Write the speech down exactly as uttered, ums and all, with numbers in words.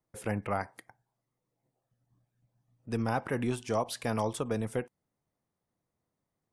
different track. The map reduced jobs can also benefit